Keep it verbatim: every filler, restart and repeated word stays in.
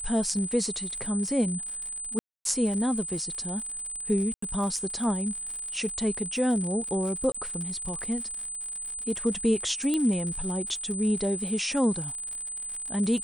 person visited comes in, we see another visitor who, to pass the time, should take a journal or a book from his pocket. It would be extremely impolite to read over his shoulder, and equally